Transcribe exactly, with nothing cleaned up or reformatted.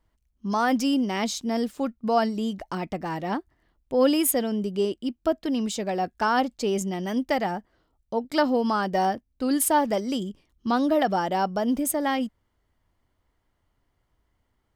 ಮಾಜಿ national football league ಆಟಗಾರ, ಪೊಲೀಸರೊಂದಿಗೆ ಇಪ್ಪತ್ತು ನಿಮಿಷಗಳ ಕಾರ್ ಚೇಸ್‌ನ ನಂತರ ಒಕ್ಲಹೋಮಾದ ತುಲ್ಸಾದಲ್ಲಿ ಮಂಗಳವಾರ ಬಂಧಿಸಲಾಯಿತು.